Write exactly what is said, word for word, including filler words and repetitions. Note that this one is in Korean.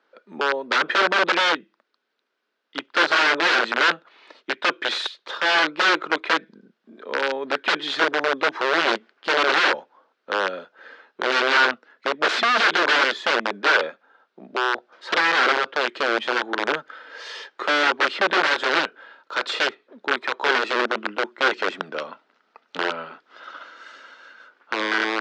뭐 남편분들이 입덧 사는 건 아니지만 입덧 비슷하게 그렇게 어, 느껴지시는 부분도 분명히 있기는 해요. 예. 왜냐면 뭐 심리적일 수 있는데 뭐 사랑을 알아서 또 이렇게 오시는 부분은 그 뭐 힘든 과정을 같이 겪어내시는 분들도 꽤 계십니다. 예. 어,